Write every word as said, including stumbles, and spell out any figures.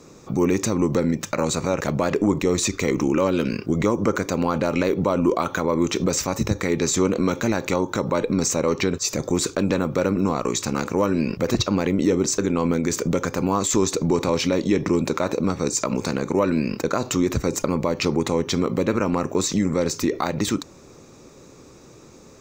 ቦሌ ተብሎ በሚጠራው ሰፈር ከባድ ውጊያዎች ሲካሄዱ ውለዋል። ውጊያው በከተማዋ ዳር ላይ ባሉ አካባቢዎች በስፋት የተካሄደ ሲሆን መከላከያው ከባድ መሳሪያዎችን ሲተኩስ እንደነበረም ነዋሪዎች ተናግረዋል። በተጨማሪም የብልጽግናው መንግስት በከተማዋ ሶስት ቦታዎች ላይ የድሮን ጥቃት መፈጸሙ ተነግሯል። ጥቃቱ የተፈጸመባቸው ቦታዎችም በደብረ ማርቆስ ዩኒቨርሲቲ አዲሱ